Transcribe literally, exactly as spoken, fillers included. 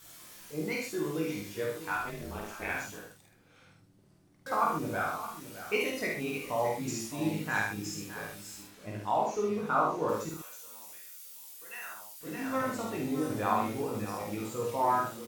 It makes the relationship happen much faster. Talking about it's a technique called the speed hacking sequence, and I'll show you how it works. For now, if you learned something new and valuable in this video so far,